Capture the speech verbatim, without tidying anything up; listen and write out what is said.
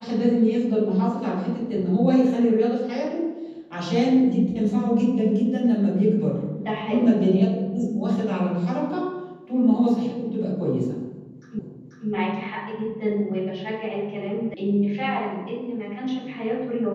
الواحد لازم يفضل محافظ على حتّة إن هو يخلّي الرياضة في حياته، عشان دي بتنفعه جدًا، جدًا لمّا بيكبر، ده طول ما حقيقي. البني آدم جسمه واخد على الحركة، طول ما هو صحته بتبقى كويسة. معاكِ حق جدًا، وباشجّع الكلام ده، إن فعلًا اللي ما كانش في حياته رياضة